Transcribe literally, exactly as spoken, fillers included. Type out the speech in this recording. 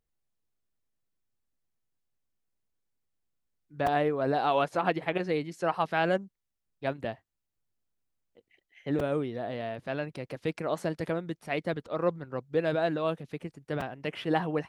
بقى ايوه، لا هو الصراحه دي حاجه زي دي الصراحه فعلا جامده. حلوه قوي، لا يا فعلا ك... كفكره اصلا انت كمان بت- ساعتها بتقرب من ربنا بقى، اللي هو كفكره انت ما عندكش لهو